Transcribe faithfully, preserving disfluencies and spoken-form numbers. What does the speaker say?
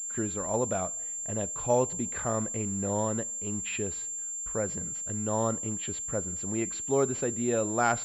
crews are all about, and a call to become a non-anxious presence, a non-anxious presence. And we explored this idea last